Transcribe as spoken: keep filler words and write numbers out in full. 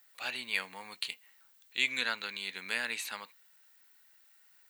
パリに赴き、イングランドにいるメアリー様